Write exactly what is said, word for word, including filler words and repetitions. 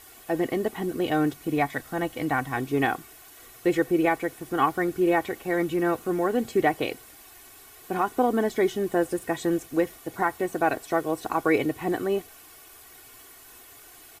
of an independently owned pediatric clinic in downtown Juneau. Glacier Pediatrics has been offering pediatric care in Juneau for more than two decades. But hospital administration says discussions with the practice about its struggles to operate independently